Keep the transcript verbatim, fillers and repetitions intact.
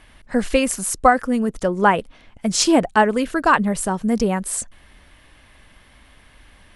Her face was sparkling with delight, and she had utterly forgotten herself in the dance.